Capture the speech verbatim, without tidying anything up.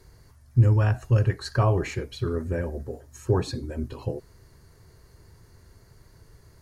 No athletic scholarships are available, forcing them to hold.